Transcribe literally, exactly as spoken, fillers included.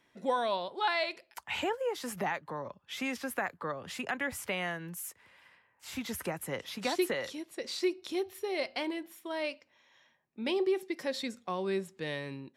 girl. Like, Haley is just that girl. She is just that girl. She understands. She just gets it. She gets she it. She gets it. She gets it. And it's like, maybe it's because she's always been